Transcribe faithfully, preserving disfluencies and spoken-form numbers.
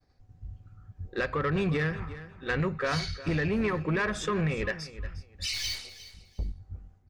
La coronilla, la nuca y la línea ocular son negras.